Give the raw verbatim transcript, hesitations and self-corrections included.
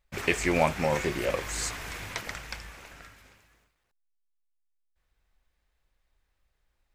if you want more videos.